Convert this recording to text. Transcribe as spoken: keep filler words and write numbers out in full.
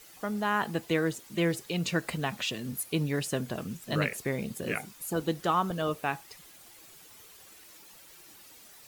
from that, that there's there's interconnections in your symptoms and right. experiences. Yeah. So the domino effect